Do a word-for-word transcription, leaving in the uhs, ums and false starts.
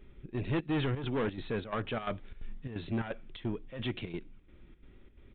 and his, these are his words, he says, our job is not to educate